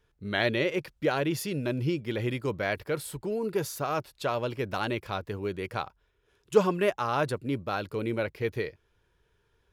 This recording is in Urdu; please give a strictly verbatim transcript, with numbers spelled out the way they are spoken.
میں نے ایک پیاری سی ننھی گلہری کو بیٹھ کر سکون کے ساتھ چاول کے دانے کھاتے ہوئے دیکھا جو ہم نے آج اپنی بالکونی میں رکھے تھے۔